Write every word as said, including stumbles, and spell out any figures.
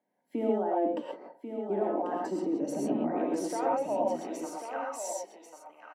feel like you don't want to do this anymore. You're stressful.